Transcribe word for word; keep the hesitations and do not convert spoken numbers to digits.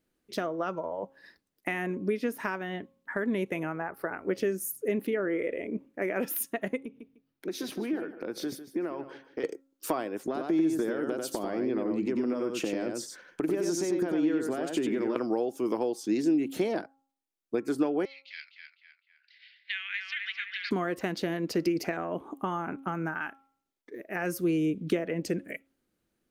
level. And we just haven't heard anything on that front, which is infuriating, I gotta say. It's just weird. It's just, you know, it, fine. If Lappy is there, that's fine. You know, you give him another chance. But if he has the same kind of years last year, you're going to let him roll through the whole season? You can't. Like, there's no way you can. No, I certainly hope there's more attention to detail on, on that as we get into